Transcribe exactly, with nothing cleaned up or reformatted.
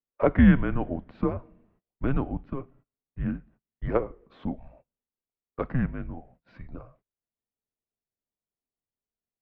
Aké je meno Otca? Meno Otca je Ja som. Aké je meno Syna?